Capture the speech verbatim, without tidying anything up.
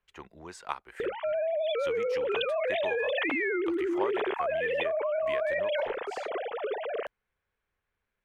Richtung U S A befinden, sowie Jude und Deborah. Doch die Freude der Familie währte nur kurz.